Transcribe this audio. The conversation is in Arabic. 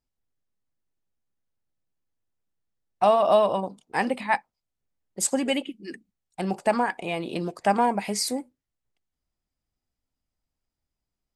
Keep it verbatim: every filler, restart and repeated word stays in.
اه اه اه عندك حق. بس خدي بالك إن المجتمع، يعني المجتمع بحسه.